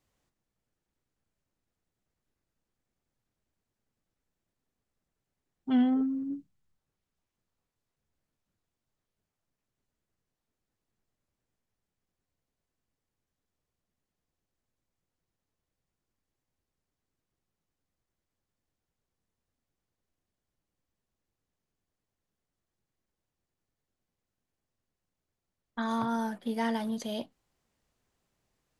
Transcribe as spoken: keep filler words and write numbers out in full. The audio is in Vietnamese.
Ừm, à, thì ra là như thế.